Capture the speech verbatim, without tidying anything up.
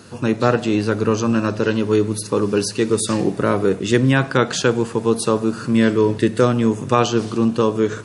Najbardziej zagrożone na terenie województwa lubelskiego są uprawy ziemniaka, krzewów owocowych, chmielu, tytoniów, warzyw gruntowych.